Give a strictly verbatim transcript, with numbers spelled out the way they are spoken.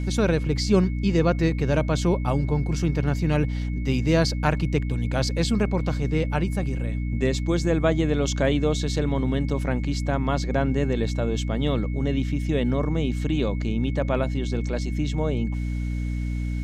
proceso de reflexión y debate que dará paso a un concurso internacional de ideas arquitectónicas. Es un reportaje de Aritz Aguirre. Después del Valle de los Caídos es el monumento franquista más grande del Estado español, un edificio enorme y frío que imita palacios del clasicismo e incluso